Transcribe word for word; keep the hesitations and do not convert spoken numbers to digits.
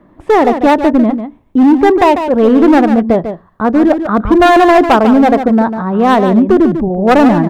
Tax അടയ്ക്കാത്തതിന് income tax raid നടന്നിട്ട് അതൊരു അഭിമാനമായി പറഞ്ഞു നടക്കുന്ന അയാൾ എന്തൊരു ബോറനാണ്.